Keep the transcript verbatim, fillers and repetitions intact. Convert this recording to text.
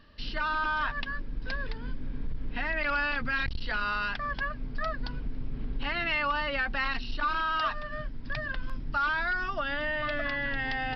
Shot! Hit me with your best shot! Hit me with your best shot! Fire away!